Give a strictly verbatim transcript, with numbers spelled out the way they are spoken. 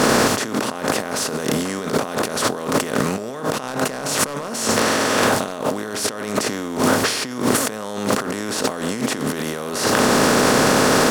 to podcasts so that you in the podcast world get more podcasts from us. Uh, we are starting to shoot, film, produce our YouTube videos